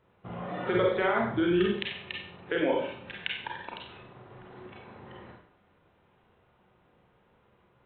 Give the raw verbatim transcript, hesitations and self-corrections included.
Sébastien, Denis et moi.